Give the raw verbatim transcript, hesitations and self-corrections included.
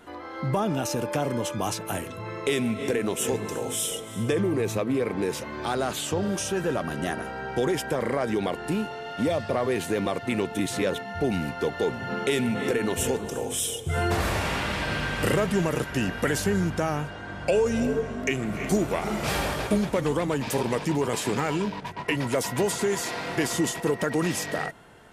van a acercarnos más a Él. Entre nosotros, de lunes a viernes a las once de la mañana, por esta Radio Martí y a través de martí noticias punto com. Entre nosotros. Radio Martí presenta Hoy en Cuba, un panorama informativo nacional en las voces de sus protagonistas.